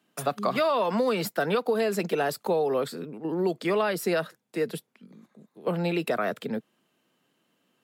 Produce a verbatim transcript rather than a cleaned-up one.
Muistatko? Joo, muistan. Joku helsinkiläiskoulu, lukiolaisia tietysti, on niin ikärajatkin nyt.